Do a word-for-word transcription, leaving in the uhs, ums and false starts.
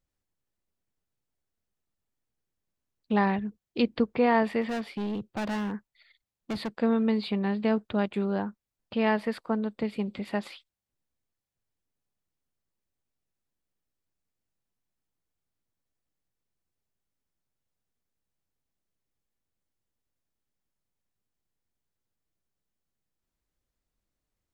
Claro. ¿Y tú qué haces así para eso que me mencionas de autoayuda? ¿Qué haces cuando te sientes así?